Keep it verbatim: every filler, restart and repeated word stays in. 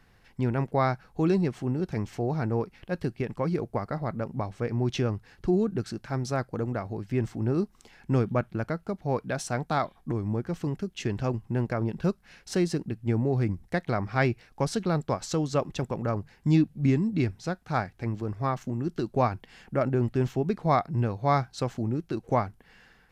Nhiều năm qua, Hội Liên hiệp Phụ nữ thành phố Hà Nội đã thực hiện có hiệu quả các hoạt động bảo vệ môi trường, thu hút được sự tham gia của đông đảo hội viên phụ nữ. Nổi bật là các cấp hội đã sáng tạo, đổi mới các phương thức truyền thông, nâng cao nhận thức, xây dựng được nhiều mô hình, cách làm hay, có sức lan tỏa sâu rộng trong cộng đồng như biến điểm rác thải thành vườn hoa phụ nữ tự quản, đoạn đường tuyến phố Bích Họa nở hoa do phụ nữ tự quản,